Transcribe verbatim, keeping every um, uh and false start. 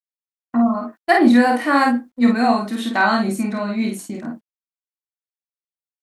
哦，那你觉得他有没有就是达到你心中的预期呢？